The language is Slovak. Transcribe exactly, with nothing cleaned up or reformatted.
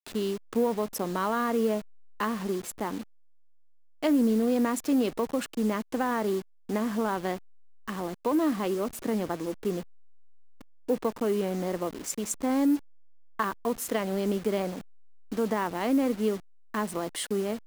chrípky, pôvodcom malárie a hlístam. Eliminuje mastenie pokožky na tvári, na hlave, ale pomáha i odstraňovať lupiny. Upokojuje nervový systém a odstraňuje migrénu. Dodáva energiu a zlepšuje